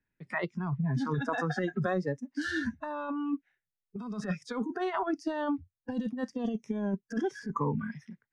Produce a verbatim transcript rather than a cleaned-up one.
Kijk, nou, ja, zal ik dat er zeker bij zetten. Um, want dan zeg ik het zo, hoe ben je ooit uh, bij dit netwerk uh, terechtgekomen eigenlijk?